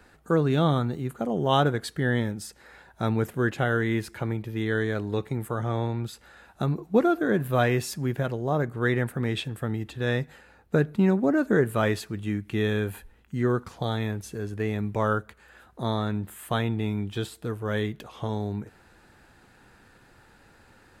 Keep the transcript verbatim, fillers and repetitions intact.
early on that you've got a lot of experience um, with retirees coming to the area looking for homes. Um, what other advice, we've had a lot of great information from you today, but you know, what other advice would you give your clients as they embark on finding just the right home?